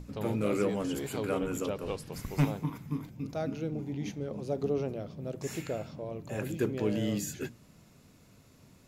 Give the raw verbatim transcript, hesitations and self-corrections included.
Pewno, że możesz przegrany za to. Prosto z Poznania. Także mówiliśmy o zagrożeniach, o narkotykach, o alkoholizmie. F the police.